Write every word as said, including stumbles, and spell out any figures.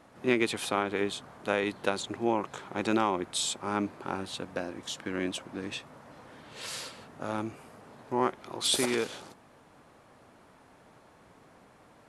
Negative side is that it doesn't work. I don't know, it's I'm has a bad experience with this. Um, right, I'll see you